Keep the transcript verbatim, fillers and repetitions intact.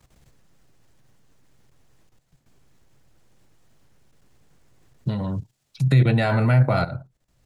อืมสติปัญญามันมากกว่า